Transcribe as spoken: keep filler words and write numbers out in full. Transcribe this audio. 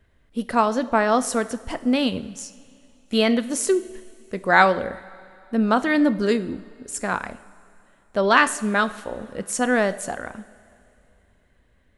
He calls it by all sorts of pet names. The end of the soup, the growler, the mother in the blue, the sky, the last mouthful, et cetera, et cetera.